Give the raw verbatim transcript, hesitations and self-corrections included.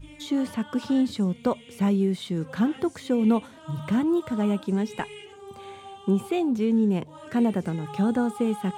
優秀作品賞と最優秀監督賞のに冠に輝きました。にせんじゅうにねんカナダとの共同制作